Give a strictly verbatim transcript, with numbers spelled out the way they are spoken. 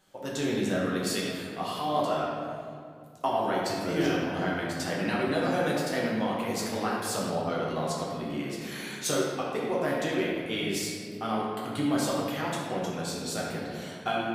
What they're doing is they're releasing a harder R-rated version yeah. of home entertainment. Now, we know the home entertainment market has collapsed somewhat over the last couple of years. So I think what they're doing is, and I'll give myself a counterpoint on this in a second, um,